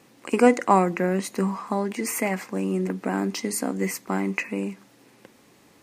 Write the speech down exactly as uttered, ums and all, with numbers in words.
We got orders to hold you safely in the branches of this pine tree.